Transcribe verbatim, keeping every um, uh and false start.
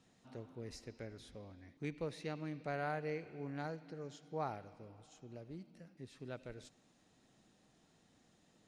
queste persone. Qui possiamo imparare un altro sguardo sulla vita e sulla persona.